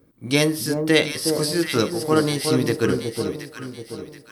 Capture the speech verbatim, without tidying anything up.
現実って少しずつ心に染みてくる。